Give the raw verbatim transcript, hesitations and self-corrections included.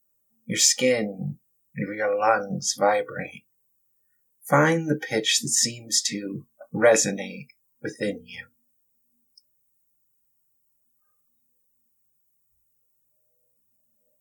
Your skin and your lungs vibrate. Find the pitch that seems to resonate within you.